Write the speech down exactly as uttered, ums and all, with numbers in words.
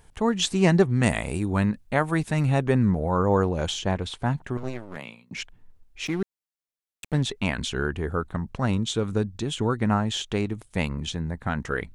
Towards the end of May, when everything had been more or less satisfactorily arranged, she received her husband's answer to her complaints of the disorganized state of things in the country.